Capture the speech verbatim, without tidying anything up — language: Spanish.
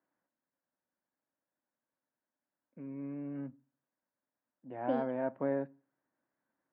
Mm, ya, Sí, vea, pues.